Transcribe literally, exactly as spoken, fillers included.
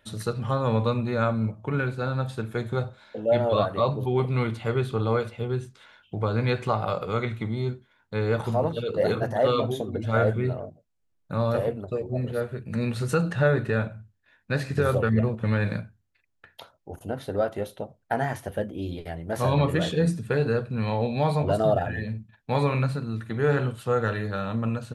مسلسلات محمد رمضان دي يا عم كل سنة نفس الفكرة. الله ينور يبقى عليك. أب وابنه يتحبس ولا هو يتحبس، وبعدين يطلع راجل كبير، آه، ياخد خلاص بطاقة احنا ياخد بطاقة تعبنا، أبوه اقسم مش بالله عارف تعبنا. إيه. اه ياخد تعبنا في بطاقة أبوه مش المدرسة. عارف إيه. المسلسلات اتهرت يعني، ناس كتير قاعد بالظبط بيعملوها يعني. كمان يعني. وفي نفس الوقت يا اسطى انا هستفاد ايه يعني هو مثلا ما فيش أي دلوقتي؟ استفادة يا ابني، هو معظم الله أصلا ينور عليك. يعني معظم الناس الكبيرة هي اللي بتتفرج عليها، أما الناس